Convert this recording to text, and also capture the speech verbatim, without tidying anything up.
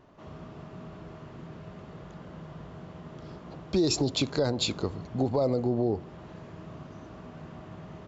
песня чеканщиков губа на губу.